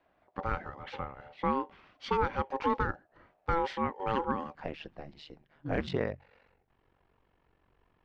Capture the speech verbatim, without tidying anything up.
不大行的事了，所以现在还不知道，但是美国人开始担心，而且